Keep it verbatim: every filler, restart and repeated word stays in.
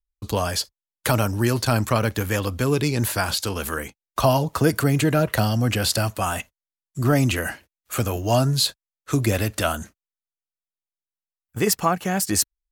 Supplies. Count on real-time product availability and fast delivery. Call, click Grainger dot com, or just stop by. Grainger, for the ones who get it done. This podcast is